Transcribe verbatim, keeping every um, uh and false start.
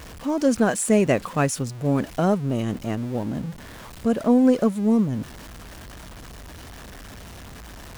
Paul does not say that Christ was born of man and woman, but only of woman.